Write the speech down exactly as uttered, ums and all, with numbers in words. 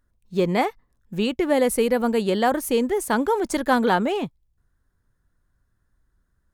என்ன வீட்டு வேலை செய்றவங்க எல்லாரும் சேர்ந்து சங்கம் வச்சிருக்காங்களாமே!